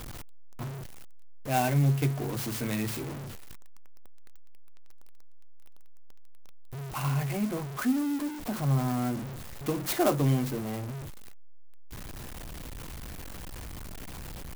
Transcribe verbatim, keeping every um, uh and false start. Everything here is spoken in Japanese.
いや、あれも結構おすすめですよ。あれ、ろくよんだったかな、どっちかだと思うんですよね。